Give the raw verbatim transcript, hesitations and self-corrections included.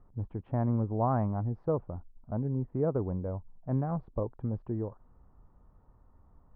Mister Channing was lying on his sofa underneath the other window, and now spoke to Mister Yorke.